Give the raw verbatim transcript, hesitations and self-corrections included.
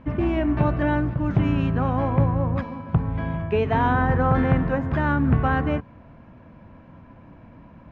Tiempo transcurrido quedaron en tu estampa de